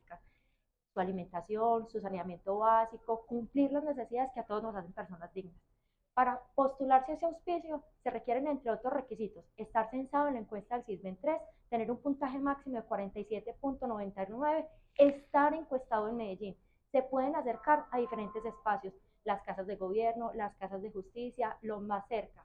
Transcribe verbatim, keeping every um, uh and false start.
su alimentación, su saneamiento básico, cumplir las necesidades que a todos nos hacen personas dignas. Para postularse a ese auspicio se requieren, entre otros requisitos, estar censado en la encuesta del SISBEN tres, tener un puntaje máximo de cuarenta y siete punto noventa y nueve, estar encuestado en Medellín. Se pueden acercar a diferentes espacios, las casas de gobierno, las casas de justicia, lo más cerca.